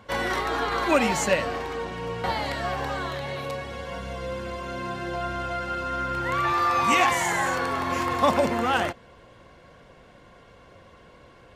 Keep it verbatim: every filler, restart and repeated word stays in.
What do you say? Yes! All right.